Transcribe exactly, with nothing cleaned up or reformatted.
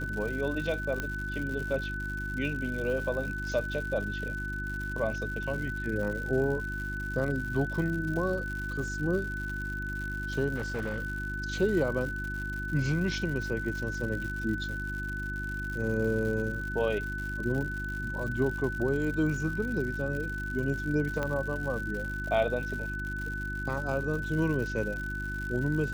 Boyu yollayacaklardı. Kim bilir kaç yüz bin euroya falan satacaklardı şeye. Fransa takımı. Tabii ki yani o yani dokunma kısmı şey mesela şey ya ben üzülmüştüm mesela geçen sene gittiği için. Ee, Boy. Adamın yok yok Boya'ya da üzüldüm de bir tane yönetimde bir tane adam vardı ya. Erden Timur. Ha Erden Timur mesela. Onun mesela